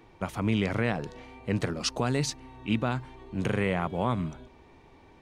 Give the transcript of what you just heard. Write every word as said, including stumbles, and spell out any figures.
la familia real, entre los cuales iba Rehoboam.